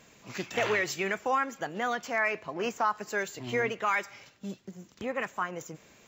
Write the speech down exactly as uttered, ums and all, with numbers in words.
Look at that. That wears uniforms, the military, police officers, security mm. guards. You're going to find this in